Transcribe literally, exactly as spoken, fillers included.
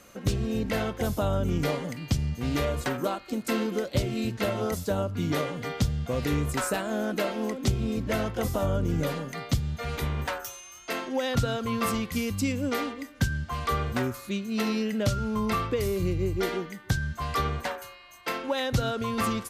Need now can party on. Yes, we're rocking to the A-Club champion. Cause it's a sound don't need now can party on. When the music hits you, you feel no pain. When the music